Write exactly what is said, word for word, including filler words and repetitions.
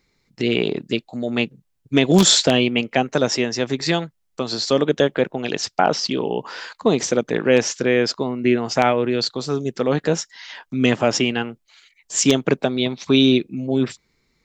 de, de cómo me, me gusta y me encanta la ciencia ficción. Entonces, todo lo que tenga que ver con el espacio, con extraterrestres, con dinosaurios, cosas mitológicas, me fascinan. Siempre también fui muy